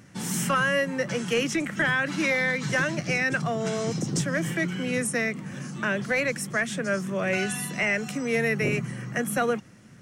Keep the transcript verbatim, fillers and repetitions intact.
Fun, engaging crowd here, young and old, terrific music, uh, great expression of voice and community and celebration.